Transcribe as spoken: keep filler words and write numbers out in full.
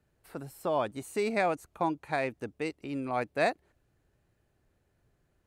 For the side, you see how it's concaved a bit in like that?